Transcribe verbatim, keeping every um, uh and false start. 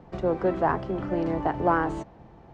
to a good vacuum cleaner that lasts